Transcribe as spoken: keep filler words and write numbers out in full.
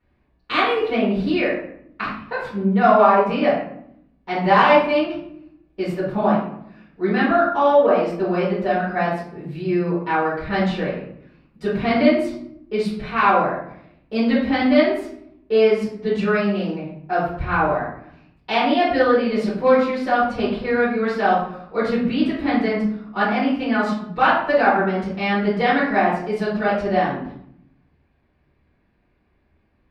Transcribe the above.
Anything here? I have no idea. And that, I think, is the point. Remember always the way the Democrats view our country. Dependence is power. Independence is the draining of power. Any ability to support yourself, take care of yourself, or to be dependent on anything else but the government and the Democrats is a threat to them.